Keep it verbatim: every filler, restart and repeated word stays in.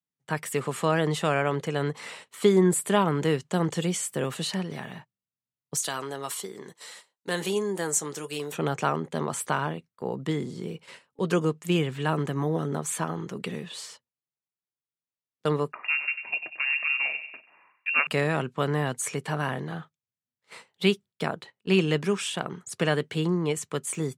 taxichauffören köra dem till en fin strand utan turister och försäljare. Och stranden var fin, men vinden som drog in från Atlanten var stark och byig och drog upp virvlande moln av sand och grus. De var öl på en ödslig taverna. Rickard, lillebrorsan, spelade pingis på ett slitet